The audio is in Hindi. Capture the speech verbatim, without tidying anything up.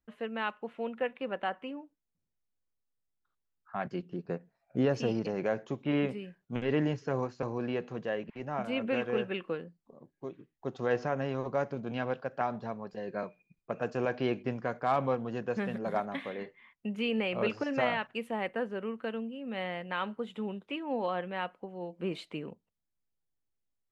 फिर मैं आपको फोन करके बताती हूँ। हाँ जी ठीक है, यह सही ठीक है। रहेगा क्योंकि जी। मेरे लिए सहू, सहूलियत हो जाएगी ना। जी अगर बिल्कुल बिल्कुल। कुछ कुछ वैसा नहीं होगा तो दुनिया भर का तामझाम हो जाएगा। पता चला कि एक दिन का काम और मुझे दस दिन लगाना पड़े। जी नहीं, और बिल्कुल सा, मैं आपकी सहायता जरूर करूंगी। मैं नाम कुछ ढूंढती हूँ और मैं आपको वो भेजती हूँ।